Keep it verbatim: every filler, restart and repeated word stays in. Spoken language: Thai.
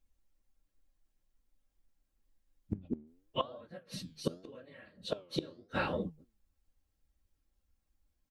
อ๋อถ้าส่วนตัวเนี่ยชอบเที่ยวภูเขา